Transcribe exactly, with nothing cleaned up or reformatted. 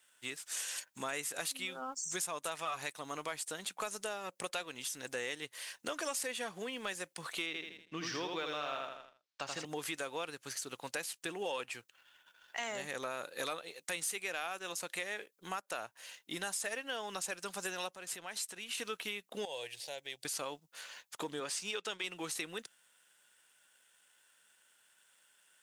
disso. Mas acho que o Nossa. pessoal tava reclamando bastante por causa da protagonista, né, da Ellie. Não que ela seja ruim, mas é porque no, no jogo, jogo ela tá sendo movida agora, depois que tudo acontece, pelo ódio. É. Né? Ela, ela tá encegueirada, ela só quer matar. E na série não, na série estão fazendo ela parecer mais triste do que com ódio, sabe? E o pessoal ficou meio assim, eu também não gostei muito.